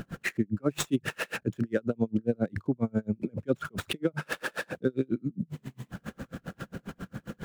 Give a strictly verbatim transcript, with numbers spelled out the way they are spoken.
naszych gości, czyli Adama Millera i Kuba Piotrkowskiego.